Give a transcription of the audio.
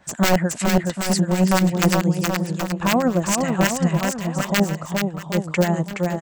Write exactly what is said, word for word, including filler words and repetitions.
I her feet, her feet, waiting, waiting, powerless to help, to help, to help, with dread, dread.